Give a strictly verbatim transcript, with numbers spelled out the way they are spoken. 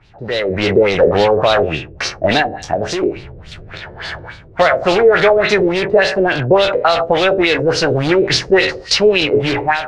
Today will be a day to glorify you. Amen. Have a seat. All right, so we are going to the New Testament book of Philippians. This is week sixteen. If you have